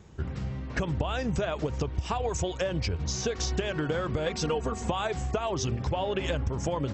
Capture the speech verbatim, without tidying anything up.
Combine that with the powerful engine, six standard airbags, and over five thousand quality and performance